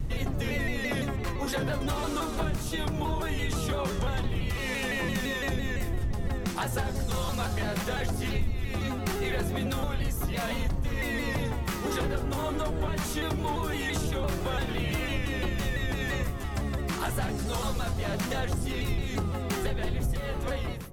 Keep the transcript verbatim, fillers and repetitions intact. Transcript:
И ты уже давно, но почему еще болит? А за окном опять дожди, и разминулись я и ты. Уже давно, но почему еще болит? А за окном опять дожди, завяли все твои